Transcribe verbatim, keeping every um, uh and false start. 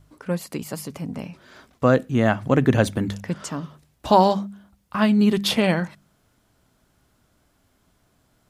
그럴 수도 있었을 텐데. But yeah, what a good husband. 그쵸. Paul, I need a chair.